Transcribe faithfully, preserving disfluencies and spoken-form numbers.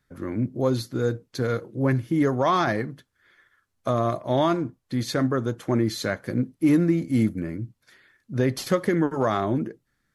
bedroom was that uh, when he arrived uh, on December the twenty-second in the evening, they took him around